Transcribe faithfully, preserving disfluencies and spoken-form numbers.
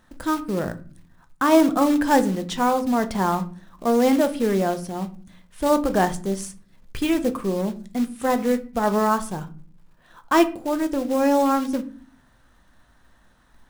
Conqueror. I am own cousin to Charles Martel, Orlando Furioso, Philip Augustus, Peter the Cruel, and Frederick Barbarossa. I quarter the royal arms of